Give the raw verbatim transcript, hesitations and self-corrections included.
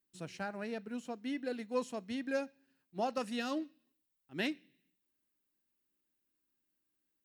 Acharam aí? Abriu sua Bíblia, ligou sua Bíblia, modo avião. Amém?